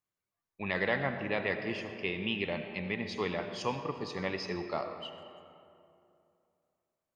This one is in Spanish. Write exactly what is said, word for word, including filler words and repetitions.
Una gran cantidad de aquellos que emigran en Venezuela son profesionales educados.